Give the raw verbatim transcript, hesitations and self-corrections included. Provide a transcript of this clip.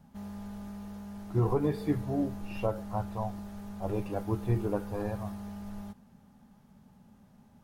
Que renaissez-vous chaque printemps avec la beauté de la terre?